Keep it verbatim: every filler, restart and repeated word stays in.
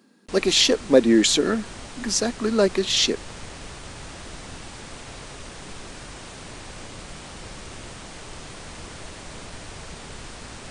Like a ship, my dear sir. Exactly like a ship.